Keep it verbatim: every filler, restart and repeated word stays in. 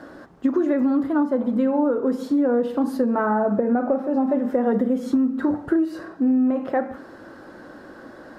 Du coup, je vais vous montrer dans cette vidéo aussi, euh, je pense, ma, ben, ma coiffeuse. En fait, je vais vous faire dressing tour plus make-up.